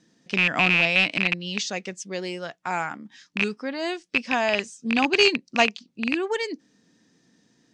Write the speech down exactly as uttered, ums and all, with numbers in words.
in your own way in a niche, like it's really um lucrative because nobody like you wouldn't